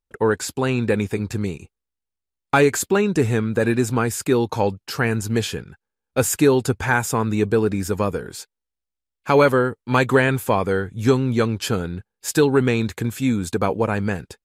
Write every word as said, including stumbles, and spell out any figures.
or explained anything to me. I explained to him that it is my skill called transmission, a skill to pass on the abilities of others. However, my grandfather, Jung Young Chun, still remained confused about what I meant.